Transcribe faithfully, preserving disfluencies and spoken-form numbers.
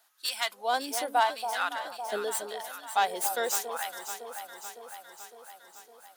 He had one surviving daughter, Elizabeth, by his first wife.